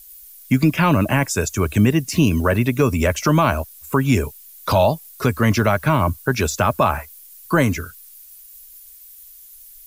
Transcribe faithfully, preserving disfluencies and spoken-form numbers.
You can count on access to a committed team ready to go the extra mile for you. Call, click Grainger dot com, or just stop by. Grainger.